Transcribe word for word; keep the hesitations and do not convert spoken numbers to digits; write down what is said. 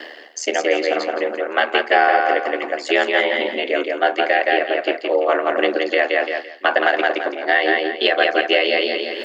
sino que ellos son informática, telecomunicaciones, ingeniería automática y a partir de, o a lo mejor industrial, matemáticas también hay, y a partir de ahí